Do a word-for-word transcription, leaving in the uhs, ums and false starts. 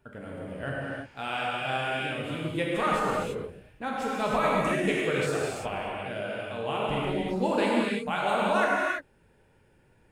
working over there, uh, uh, you know, he would get crosswords with it. Now, now Biden did get criticized by uh, a lot of people, including by a lot of black